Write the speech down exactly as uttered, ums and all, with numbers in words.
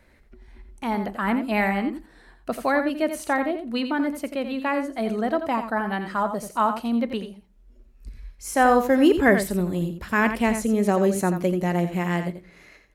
And I'm Erin. Before we get started, we wanted to give you guys a little background on how this all came to be. So for me personally, podcasting is always something that I've had